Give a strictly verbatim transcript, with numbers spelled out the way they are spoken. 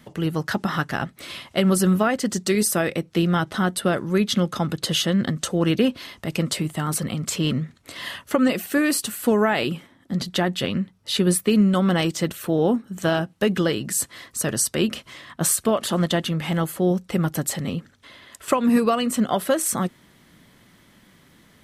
top-level kapahaka and was invited to do so at the Matatua regional competition in Torere back in two thousand ten. From that first foray into judging, she was then nominated for the big leagues, so to speak, a spot on the judging panel for Te Matatini. From her Wellington office, I